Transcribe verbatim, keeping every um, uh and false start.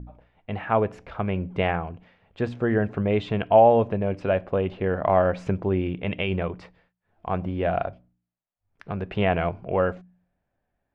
and how it's coming down. Just for your information, all of the notes that I've played here are simply an A note on the uh, on the piano, or